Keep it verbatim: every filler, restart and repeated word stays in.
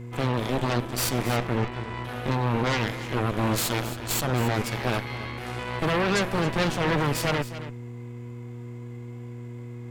thing that you'd like to see happen in your life over these uh, summer months ahead. You know, we're here at the Intentional Living Center.